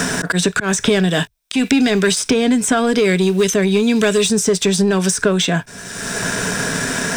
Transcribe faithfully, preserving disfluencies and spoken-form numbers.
workers across Canada. C U P E members stand in solidarity with our union brothers and sisters in Nova Scotia.